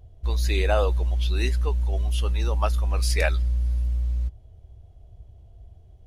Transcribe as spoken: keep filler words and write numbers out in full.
Considerado como su disco con un sonido más comercial.